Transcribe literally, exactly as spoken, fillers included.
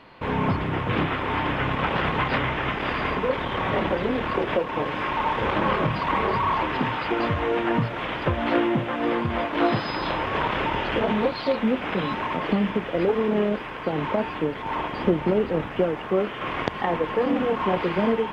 Richard Nixon appointed Olivia John Texas, his mate of George Bush, as a permanent representative